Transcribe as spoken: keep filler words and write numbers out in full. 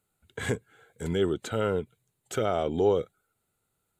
and they returned to our Lord